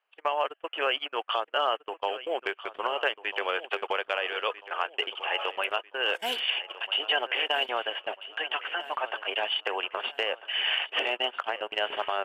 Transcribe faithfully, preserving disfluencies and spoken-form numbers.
回るときはいいのかなとか思うんですけど、そのあたりについてもですね、ちょっとこれからいろいろ伺っていきたいと思います。はい、神社の境内にはですね、本当にたくさんの方がいらしておりまして、青年会の皆様、